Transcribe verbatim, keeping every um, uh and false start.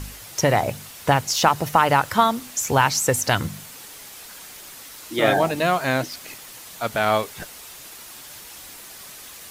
today. That's shopify.com slash system. Yeah. So I want to now ask about